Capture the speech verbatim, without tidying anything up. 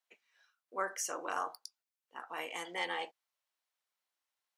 work so well that way. And then I